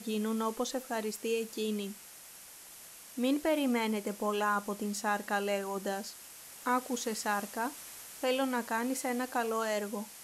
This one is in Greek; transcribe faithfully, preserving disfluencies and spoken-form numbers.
γίνουν όπως ευχαριστεί εκείνη. Μην περιμένετε πολλά από την σάρκα λέγοντας «Άκουσε σάρκα, θέλω να κάνεις ένα καλό έργο».